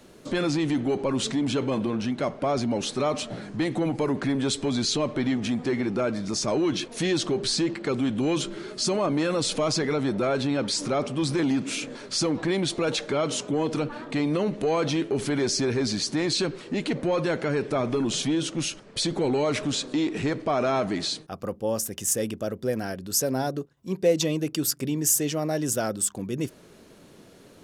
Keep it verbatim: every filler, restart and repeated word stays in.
Penas em vigor para os crimes de abandono de incapaz e maus-tratos, bem como para o crime de exposição a perigo de integridade da saúde física ou psíquica do idoso, são amenas face à gravidade em abstrato dos delitos. São crimes praticados contra quem não pode oferecer resistência e que podem acarretar danos físicos, psicológicos e reparáveis. A proposta que segue para o plenário do Senado impede ainda que os crimes sejam analisados com benefício.